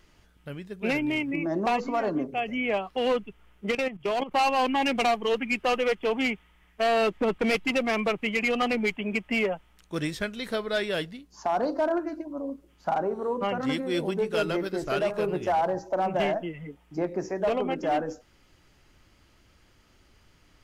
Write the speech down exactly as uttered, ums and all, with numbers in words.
ਨਵੀਂ ਤੇ ਨਹੀਂ ਨਹੀਂ ਨਹੀਂ ਮੈਨੂੰ ਉਸ ਬਾਰੇ ਨਹੀਂ ਤਾਜੀ ਆ। ਉਹ ਜਿਹੜੇ ਜੌਲ ਸਾਹਿਬ ਆ ਉਹਨਾਂ ਨੇ ਬੜਾ ਵਿਰੋਧ ਕੀਤਾ ਉਹਦੇ ਵਿੱਚ, ਉਹ ਵੀ ਕਮੇਟੀ ਦੇ ਮੈਂਬਰ ਸੀ ਜਿਹੜੀ ਉਹਨਾਂ ਨੇ ਮੀਟਿੰਗ ਕੀਤੀ ਆ। ਕੋਈ ਰੀਸੈਂਟਲੀ ਖਬਰ ਆਈ ਅੱਜ ਦੀ? ਸਾਰੇ ਕਰਨਗੇ ਜੀ ਵਿਰੋਧ, ਸਾਰੇ ਵਿਰੋਧ ਕਰਨਗੇ। ਜੇ ਕੋਈ ਇਹੋ ਜਿਹੀ ਗੱਲ ਆ ਫਿਰ ਸਾਰੇ ਕਰਨਗੇ। ਵਿਚਾਰ ਇਸ ਤਰ੍ਹਾਂ ਦਾ ਹੈ, ਜੇ ਕਿਸੇ ਦਾ ਵਿਚਾਰ